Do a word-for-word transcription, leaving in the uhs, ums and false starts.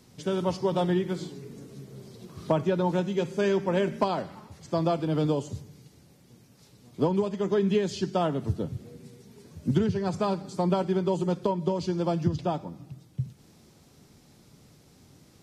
Shtetet Bashkuara të Amerikës, Partia Demokratike theu për herë të parë standardin e vendosur. Dhe unë dua t'i kërkoj ndjesë shqiptarëve për këtë. Ndryshe nga standardi vendosur me Tom Doshin dhe Vangjush Dakon.